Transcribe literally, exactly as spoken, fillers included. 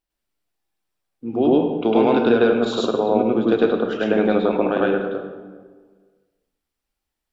Бу туган телләрне кысрыклауны күздә тотып эшләнгән закон проекты.